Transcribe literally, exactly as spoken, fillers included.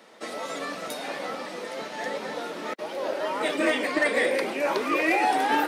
Entregue, entregue.